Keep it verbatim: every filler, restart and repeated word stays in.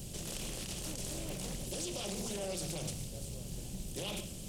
That's about who we are as a country. Yeah.